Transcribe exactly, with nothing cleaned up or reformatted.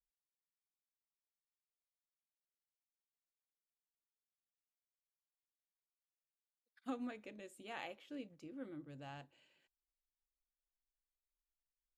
Oh my goodness. Yeah, I actually do remember that.